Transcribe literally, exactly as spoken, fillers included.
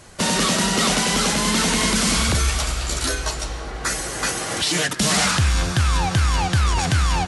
Jackpot.